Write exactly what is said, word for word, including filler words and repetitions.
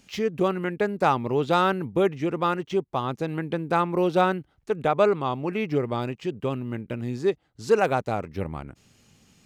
چھِ دۄن منٹَن تام روزان، بٔڑۍ جُرمانہٕ چھِ پانژن منٹَن تام روزان، تہٕ ڈبل معموٗلی جُرمانہٕ چھِ دۄن منٹَن ہٕنٛز زٕ لگاتار جُرمانہٕ۔